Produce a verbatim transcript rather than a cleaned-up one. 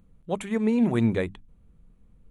What do you mean, Wingate?